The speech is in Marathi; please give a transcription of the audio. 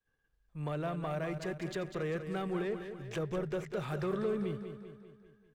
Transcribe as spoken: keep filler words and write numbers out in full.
मला मारायच्या तिच्या प्रयत्नामुळे जबरदस्त हादरलोय मी.